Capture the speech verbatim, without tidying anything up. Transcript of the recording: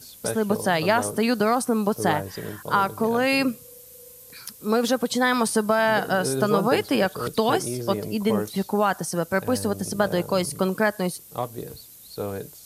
бо це. Я стаю дорослим, бо це. А коли ми вже починаємо себе становити як хтось, от ідентифікувати себе, приписувати себе до якоїсь конкретної